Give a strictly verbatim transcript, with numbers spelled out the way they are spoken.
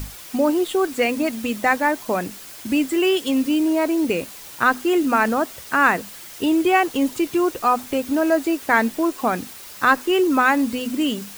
ᱢᱚᱦᱤᱥᱩᱨ ᱡᱮᱜᱮᱫ ᱵᱤᱨᱫᱟᱹᱜᱟᱲ ᱠᱷᱚᱱ ᱵᱤᱡᱽᱞᱤ ᱤᱧᱡᱤᱱᱤᱭᱟᱨᱤᱝ ᱨᱮ ᱟᱹᱠᱤᱞ ᱢᱟᱱᱚᱛ ᱟᱨ Indian institute of technology Kanpur ᱠᱷᱚᱱ ᱟᱹᱠᱤᱞ ᱢᱟᱹᱱ ᱰᱤᱜᱽᱨᱤᱭ